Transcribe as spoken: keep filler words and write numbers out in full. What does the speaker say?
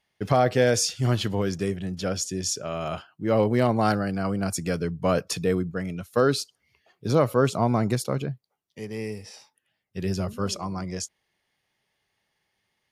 The podcast, you know, it's your boys, David and Justice. Uh, we are we online right now. We're not together, but today we bring in the first. Is it our first online guest, R J? It is. It is our first online guest.